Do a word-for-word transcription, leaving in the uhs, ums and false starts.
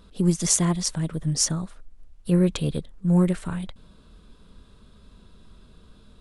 He was dissatisfied with himself, irritated, mortified.